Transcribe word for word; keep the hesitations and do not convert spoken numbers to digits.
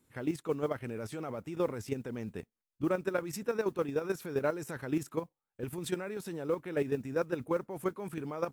Jalisco Nueva Generación abatido recientemente. Durante la visita de autoridades federales a Jalisco, el funcionario señaló que la identidad del cuerpo fue confirmada